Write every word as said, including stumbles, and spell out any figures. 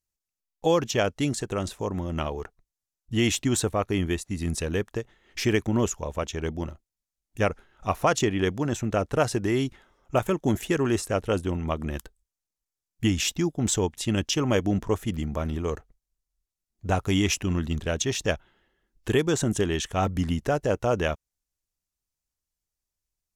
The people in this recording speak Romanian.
Orice ating se transformă în aur. Ei știu să facă investiții înțelepte și recunosc o afacere bună. Iar afacerile bune sunt atrase de ei, la fel cum fierul este atras de un magnet. Ei știu cum să obțină cel mai bun profit din banii lor. Dacă ești unul dintre aceștia, trebuie să înțelegi că abilitatea ta de a